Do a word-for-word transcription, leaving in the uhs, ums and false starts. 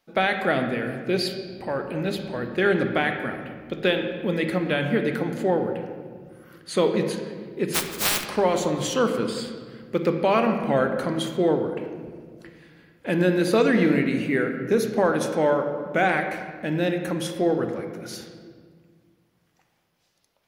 background there, this part and this part, they're in the background. But then when they come down here, they come forward. So it's, it's cross on the surface, but the bottom part comes forward. And then this other unity here, this part is far back, and then it comes forward like this.